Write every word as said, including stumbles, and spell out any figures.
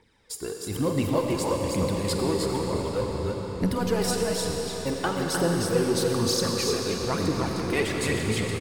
If not the hottest topic in today's course, and to address and understand the various conceptual and practical applications